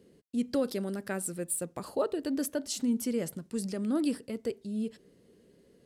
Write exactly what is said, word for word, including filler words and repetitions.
И то, кем он оказывается по ходу, это достаточно интересно. Пусть для многих это и